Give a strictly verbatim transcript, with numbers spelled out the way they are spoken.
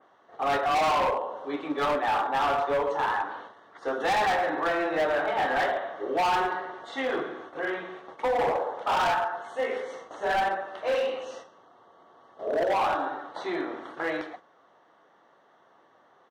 I'm like, oh, we can go now. Now it's go time. So then I can bring in the other hand, right? One, two, three, four, five, six, seven, eight. One, two, three,